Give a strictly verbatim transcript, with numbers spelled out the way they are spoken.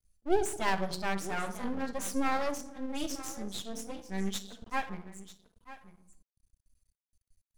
We established ourselves in one of the smallest and least sumptuously furnished apartments.